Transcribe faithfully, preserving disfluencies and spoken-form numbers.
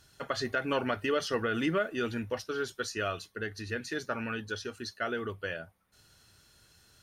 Capacitat normativa sobre l'I V A i els impostos especials, per exigències d'harmonització fiscal europea.